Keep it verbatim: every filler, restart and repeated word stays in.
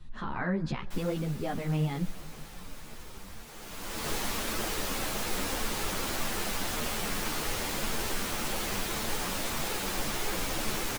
Har, ejaculated the other man.